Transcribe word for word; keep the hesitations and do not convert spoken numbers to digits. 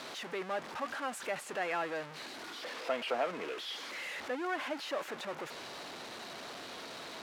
To be my podcast guest today, Ivan. Thanks for having me, Liz. Now, you're a headshot photographer.